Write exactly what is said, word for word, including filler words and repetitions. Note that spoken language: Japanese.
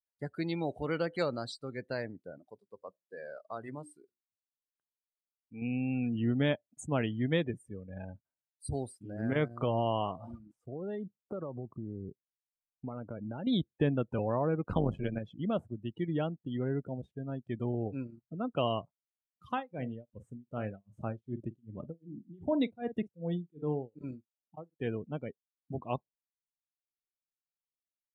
逆にもうこれだけは成し遂げたいみたいなこととかってあります？うーん、夢。つまり夢ですよね。そうっすね。夢か。うん。それ言ったら僕、まあなんか何言ってんだって笑われるかもしれないし、今すぐできるやんって言われるかもしれないけど、うん。なんか、海外にやっぱ住みたいな、最終的には。でも日本に帰ってきてもいいけど、うん。ある程度、なんか僕、あ